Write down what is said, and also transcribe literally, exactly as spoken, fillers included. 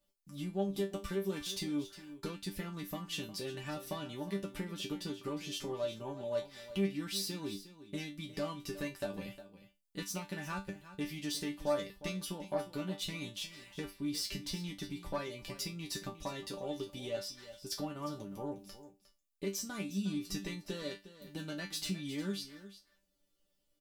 you won't get the privilege to go to family functions and have fun. You won't get the privilege to go to the grocery store like normal. Like, dude, you're silly. And it'd be dumb to think that way. It's not gonna happen if you just stay quiet. Things will, are gonna change if we continue to be quiet and continue to comply to all the B S that's going on in the world. It's naive to think that in the next two years,